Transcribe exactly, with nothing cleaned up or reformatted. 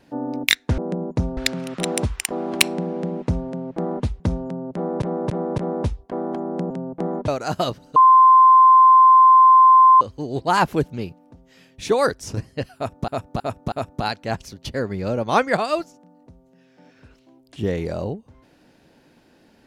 Of laugh with me shorts podcast with Jeremy Odom. I'm your host, J O